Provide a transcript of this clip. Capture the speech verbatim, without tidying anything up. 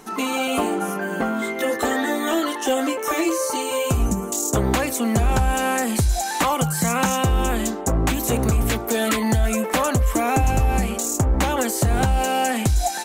Don't come around and drive me crazy. I'm way too nice all the time. You take me for granted, now you wanna ride by my side.